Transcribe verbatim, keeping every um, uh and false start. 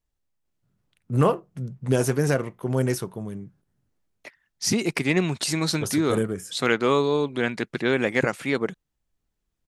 ¿No? Me hace pensar como en eso, como en Sí, es que tiene muchísimo los sentido, superhéroes. sobre todo durante el periodo de la Guerra Fría,